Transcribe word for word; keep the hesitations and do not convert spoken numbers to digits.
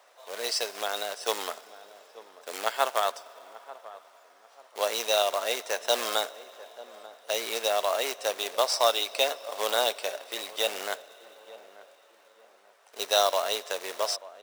وليست بمعنى ثم. ثم حرف عطف. وإذا رأيت ثم أي إذا رأيت ببصرك هناك في الجنة. إذا رأيت ببصرك